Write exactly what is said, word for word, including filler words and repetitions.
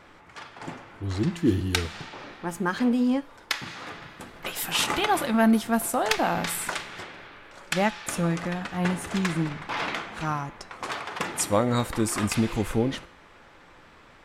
Wo sind wir hier? Was machen die hier? Ich verstehe das einfach nicht. Was soll das? Werkzeuge eines Riesen. Rat. Zwanghaftes ins Mikrofon.